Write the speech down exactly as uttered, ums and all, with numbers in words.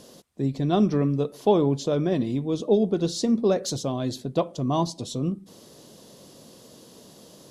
The conundrum that foiled so many was all but a simple exercise for Doctor Masterson.